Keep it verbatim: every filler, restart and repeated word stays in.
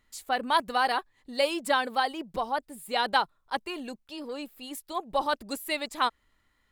ਫਰਮਾਂ ਦੁਆਰਾ ਲਈ ਜਾਣ ਵਾਲੀ ਬਹੁਤ ਜ਼ਿਆਦਾ ਅਤੇ ਲੁਕੀ ਹੋਈ ਫ਼ੀਸ ਤੋਂ ਬਹੁਤ ਗੁੱਸੇ ਵਿੱਚ ਹਾਂ।